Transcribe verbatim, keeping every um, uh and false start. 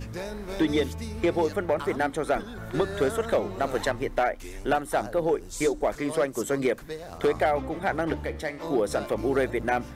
Tuy nhiên, Hiệp hội Phân bón Việt Nam cho rằng mức thuế xuất khẩu năm phần trăm hiện tại làm giảm cơ hội, hiệu quả kinh doanh của doanh nghiệp. Thuế cao cũng hạ năng lực cạnh tranh của sản phẩm ure Việt Nam